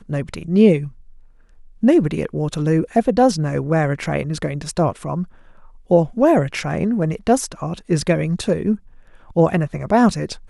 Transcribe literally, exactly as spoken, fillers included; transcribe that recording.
nobody knew. Nobody at Waterloo ever does know where a train is going to start from, or where a train, when it does start, is going to, or anything about it,